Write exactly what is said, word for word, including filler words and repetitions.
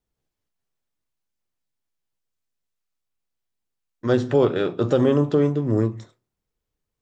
Mas, pô, eu, eu também não tô indo muito.